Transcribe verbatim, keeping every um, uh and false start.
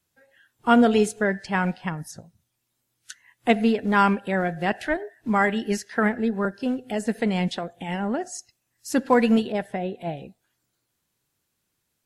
on the Leesburg Town Council. A Vietnam-era veteran, Marty is currently working as a financial analyst, supporting the F A A.